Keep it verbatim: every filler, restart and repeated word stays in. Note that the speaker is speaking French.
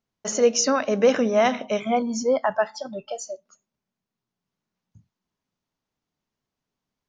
La sélection et berruyère est réalisée à partir de cassettes.